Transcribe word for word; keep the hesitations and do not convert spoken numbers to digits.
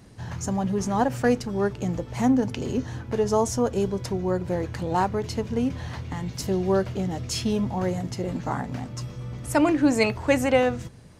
Someone who's not afraid to work independently, but is also able to work very collaboratively and to work in a team-oriented environment. Someone who's inquisitive,